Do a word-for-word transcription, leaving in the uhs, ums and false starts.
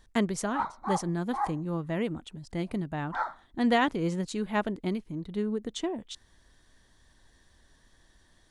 And besides, there's another thing you're very much mistaken about, and that is that you haven't anything to do with the church.